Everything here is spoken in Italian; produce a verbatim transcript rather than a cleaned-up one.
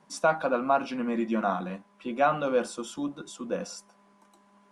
Si stacca dal margine meridionale, piegando verso sud-sud-est.